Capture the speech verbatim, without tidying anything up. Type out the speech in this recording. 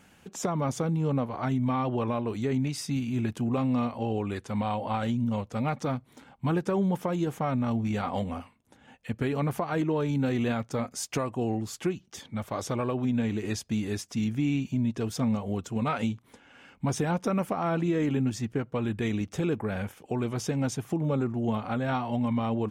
Sama sani ona wa ai māua lalo iai nisi i le tūlanga o le tamao a inga o tangata, ma le tau mawhaia whanau i a onga. E pei ona whaailoa ina i le ata Struggle Street, na whaasalalawina i le S B S T V i ni tausanga o tuanai, ma se ata na whaalia i le nusi pepa le Daily Telegraph o le vasenga se fulma le lua a le a onga māua